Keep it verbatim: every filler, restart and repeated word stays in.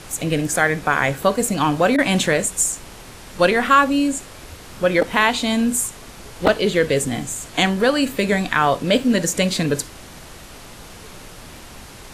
and getting started by focusing on what are your interests, what are your hobbies, what are your passions, what is your business, and really figuring out, making the distinction between